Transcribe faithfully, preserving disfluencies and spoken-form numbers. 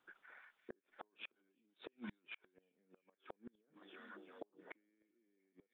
estos incendios en la Amazonía, porque las